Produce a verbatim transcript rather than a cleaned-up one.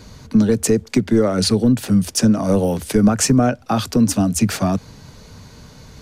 Rezeptgebühr, also rund fünfzehn Euro für maximal achtundzwanzig Fahrten.